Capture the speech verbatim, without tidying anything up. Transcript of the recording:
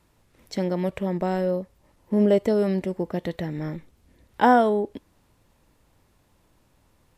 changamoto ambayo humletea huyo mtu kukata tamaa. Au